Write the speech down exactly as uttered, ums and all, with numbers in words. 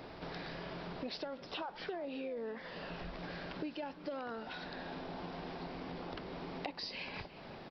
We're gonna start with the top three here. We got the X